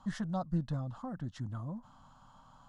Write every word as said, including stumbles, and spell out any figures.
You should not be downhearted, you know.